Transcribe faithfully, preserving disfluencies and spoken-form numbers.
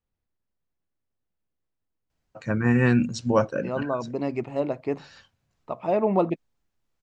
كمان اسبوع تقريبا يلا هنزل. ربنا يجيبها لك كده. طب حلو، امال